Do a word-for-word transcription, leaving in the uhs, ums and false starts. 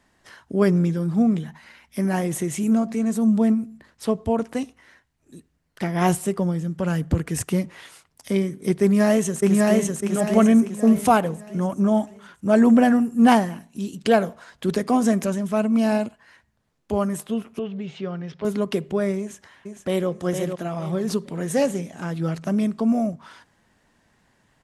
O en Milo en Jungla. En la S si no tienes un buen soporte, cagaste, como dicen por ahí, porque es que eh, he tenido a esas, tenido a esas que no ponen un faro, no, no, no alumbran un- nada. Y, y claro, tú te concentras en farmear, pones tus, tus visiones, pues lo que puedes, pero pues el trabajo del support es ese, ayudar también como